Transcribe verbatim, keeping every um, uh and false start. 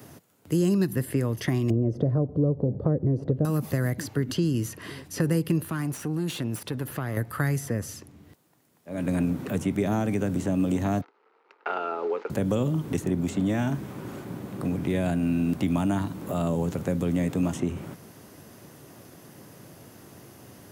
The aim of the field training is to help local partners develop their expertise so they can find solutions to the fire crisis. Dengan G P R kita bisa melihat uh, water table distribusinya, kemudian di mana uh, water table-nya itu masih